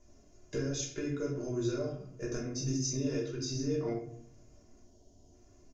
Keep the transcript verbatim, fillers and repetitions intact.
PHP Code Browser est un outil destiné à être utilisé en